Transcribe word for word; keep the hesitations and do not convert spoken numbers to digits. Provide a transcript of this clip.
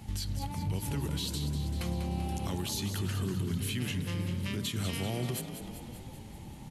above the rest. Our secret herbal infusion lets you have all the